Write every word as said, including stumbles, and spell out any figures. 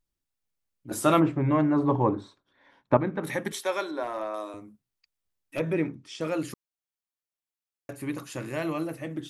بس انا مش من نوع الناس ده خالص. طب انت بتحب تشتغل آه، تحب ريم- تشتغل شغل في بيتك شغال، ولا تحب